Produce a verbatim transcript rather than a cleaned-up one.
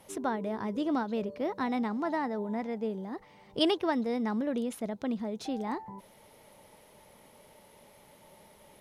மாசுபாடு அதிகமாகவே இருக்குது. ஆனால் நம்ம தான் அதை உணர்றதே இல்லை. இன்றைக்கி வந்து நம்மளுடைய சிறப்பு நிகழ்ச்சியில்